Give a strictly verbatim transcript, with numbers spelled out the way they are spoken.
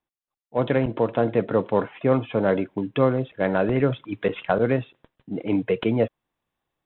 Otra importante proporción son agricultores, ganaderos y pescadores en pequeña escala.